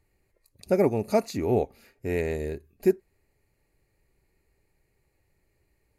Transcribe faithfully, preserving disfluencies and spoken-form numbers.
だからこの価値を、えー、徹